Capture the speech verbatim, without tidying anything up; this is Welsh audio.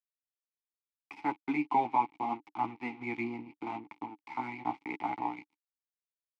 Treblu gofal plant am ddim i'r un i blentyn tair a phedair oed.